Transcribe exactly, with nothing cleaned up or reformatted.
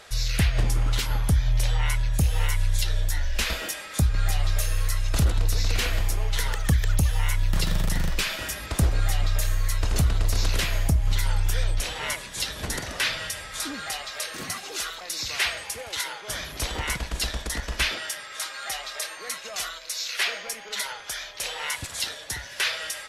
Great job. Get ready for the match.